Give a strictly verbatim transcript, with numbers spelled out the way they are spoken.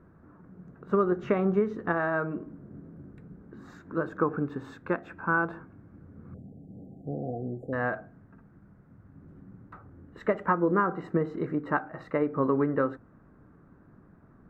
Some of the changes, um, let's go up into Sketchpad. And, uh, Sketchpad will now dismiss if you tap Escape or the Windows